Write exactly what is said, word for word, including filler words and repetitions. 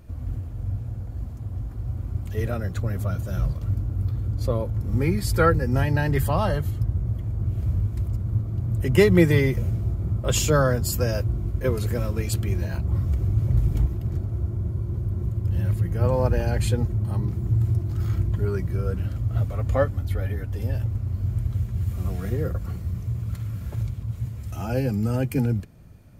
eight hundred twenty-five thousand. So me starting at nine ninety-five, it gave me the assurance that it was going to at least be that. And if we got a lot of action, I'm really good. How about apartments right here at the end? Over here. I am not going to